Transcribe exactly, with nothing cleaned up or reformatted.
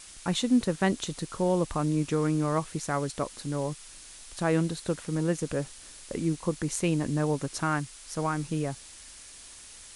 I shouldn't have ventured to call upon you during your office hours, Doctor North, but I understood from Elizabeth that you could be seen at no other time, so I'm here.